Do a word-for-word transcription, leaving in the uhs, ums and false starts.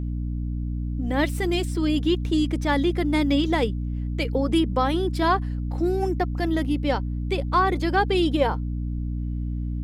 Nurse ने सूई गी ठीक चाल्ली कन्नै नेईं लाई ते ओह्दी बाहीं चा खून टपकन लगी पेआ ते हर जगह पेई गेआ।